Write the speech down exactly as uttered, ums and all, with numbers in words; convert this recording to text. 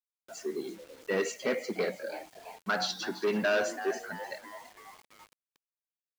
city, they escape together, much to Binda's discontent.